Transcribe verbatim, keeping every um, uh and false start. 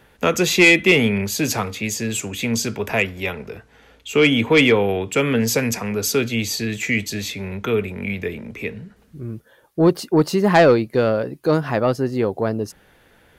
那这些电影市场其实属性是不太一样的，所以会有专门擅长的设计师去执行各领域的影片。嗯，我我其实还有一个跟海报设计有关的，